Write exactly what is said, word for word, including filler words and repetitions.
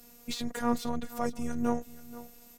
Mission Council to fight the unknown.